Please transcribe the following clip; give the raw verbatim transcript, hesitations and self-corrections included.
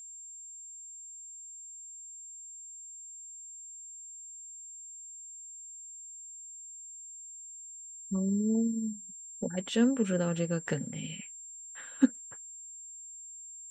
哦，我还真不知道这个梗哎。